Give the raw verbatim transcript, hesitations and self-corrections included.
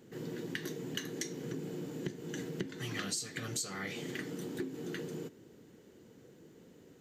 Hang on a second, I'm sorry.